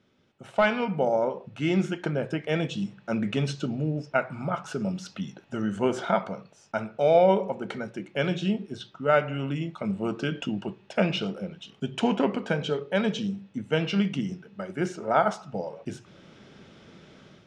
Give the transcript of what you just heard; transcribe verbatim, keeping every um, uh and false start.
The final ball gains the kinetic energy and begins to move at maximum speed. The reverse happens, and all of the kinetic energy is gradually converted to potential energy. The total potential energy eventually gained by this last ball is